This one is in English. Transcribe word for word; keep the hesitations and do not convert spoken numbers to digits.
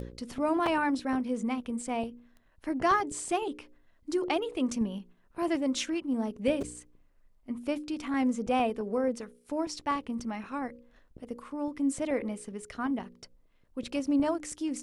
to throw my arms round his neck and say, "For God's sake, do anything to me rather than treat me like this." And fifty times a day the words are forced back into my heart by the cruel considerateness of his conduct, which gives me no excuse